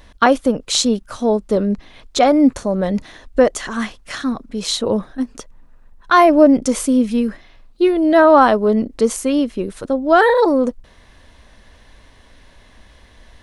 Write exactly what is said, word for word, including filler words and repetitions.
I think she called them gentlemen, but I can't be sure, and I wouldn't deceive you. You know I wouldn't deceive you for the world.